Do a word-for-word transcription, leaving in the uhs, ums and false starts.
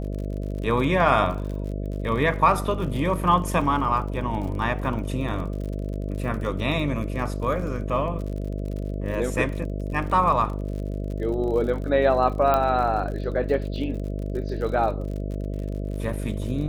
Eu ia. Eu ia quase todo dia, o final de semana lá, porque não, na época não tinha. Não tinha videogame, não tinha as coisas, então. É, sempre, sempre tava lá. Eu, eu lembro que eu ia lá pra jogar Jeff Jean. Não sei se você jogava. Jeff Jean.